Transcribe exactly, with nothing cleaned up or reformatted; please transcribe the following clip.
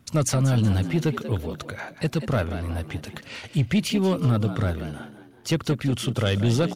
Национальный напиток – водка. Это правильный напиток. И пить его надо правильно. Те, кто пьют с утра и без закуски,